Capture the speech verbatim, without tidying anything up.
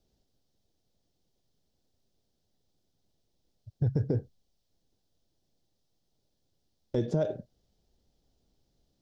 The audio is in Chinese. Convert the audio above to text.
哎，他